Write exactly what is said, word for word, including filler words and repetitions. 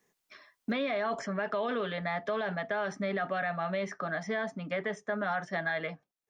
Meie jaoks on väga oluline, et oleme taas nelja parema meeskonna seas ning edestame Arsenali.